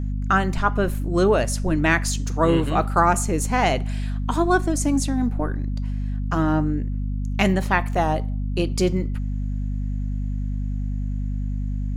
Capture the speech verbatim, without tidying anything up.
on top of Lewis when Max drove mm-hmm. across his head. All of those things are important. Um, and the fact that it didn't